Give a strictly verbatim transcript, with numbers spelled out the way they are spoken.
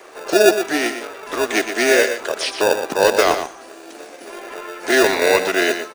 Kupi, drugi pije, kad što proda. Piju mudri.